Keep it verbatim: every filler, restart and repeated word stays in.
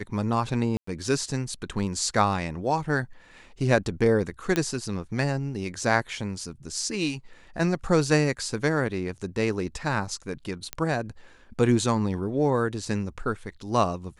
monotony of existence between sky and water, he had to bear the criticism of men, the exactions of the sea, and the prosaic severity of the daily task that gives bread, but whose only reward is in the perfect love of